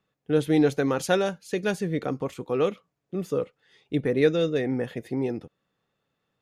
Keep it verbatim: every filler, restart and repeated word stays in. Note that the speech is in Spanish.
Los vinos de Marsala se clasifican por su color, dulzor y periodo de envejecimiento.